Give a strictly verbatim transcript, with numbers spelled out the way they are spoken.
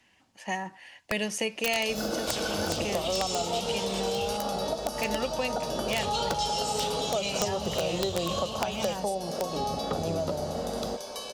O sea, pero sé que hay muchas personas que que no que no lo pueden cambiar, pues, まあ、えー、家族がいるいると帰ったりホームホリーとかには